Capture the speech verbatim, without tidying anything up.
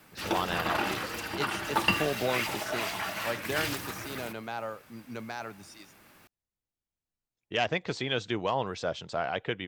Swan N. It's it's full blown casino. Like they're in the casino no matter no matter the season. Yeah, I think casinos do well in recessions. I, I could be